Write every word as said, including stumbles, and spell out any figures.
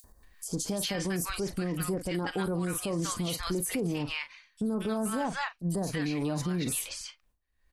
Сейчас огонь вспыхнул где-то на уровне солнечного сплетения, но глаза даже не увлажнились.